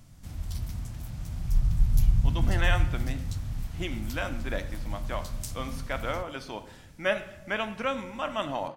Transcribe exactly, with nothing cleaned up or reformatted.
Och då menar jag inte med himlen direkt, liksom att jag önskar dö eller så. Men med de drömmar man har,